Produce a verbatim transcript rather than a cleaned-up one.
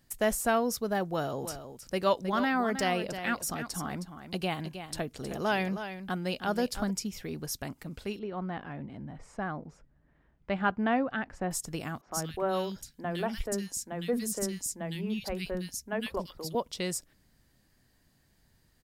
Their cells were their world. world. They got they one got hour one a day, hour a day of outside, of outside time, time, again, again totally, totally alone, alone, and the and other the twenty-three other... were spent completely on their own in their cells. They had no access to the outside Outside world, world, no, no letters, letters, no visitors, no newspapers, no clocks or watches.